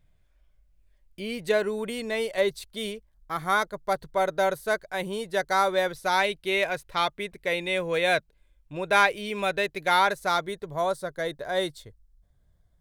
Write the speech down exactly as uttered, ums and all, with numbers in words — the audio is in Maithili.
ई जरूरी नहि अछि कि अहाँक पथप्रदर्शक अहिँ जकाँ व्यवसायके स्थापित कयने होयत, मुदा ई मदतिगार साबित भऽ सकैत अछि।